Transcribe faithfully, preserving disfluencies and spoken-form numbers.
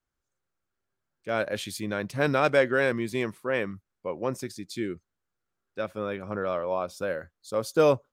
Got S G C nine ten. Not a bad grade on museum frame, but one sixty-two. Definitely like a one hundred dollar loss there. So still